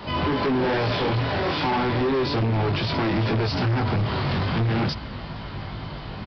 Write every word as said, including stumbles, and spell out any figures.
We've been there for five years or more just waiting for this to happen. And